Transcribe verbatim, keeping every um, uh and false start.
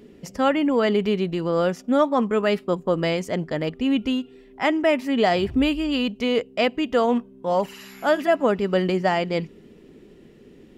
Third, in O L E D delivers no compromised performance and connectivity and battery life, making it epitome of ultra-portable design and